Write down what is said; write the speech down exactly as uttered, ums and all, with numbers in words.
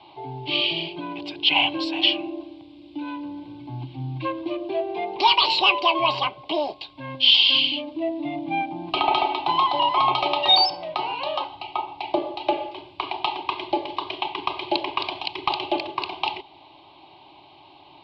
Shh, it's a jam session. Give me something with a beat. Shh.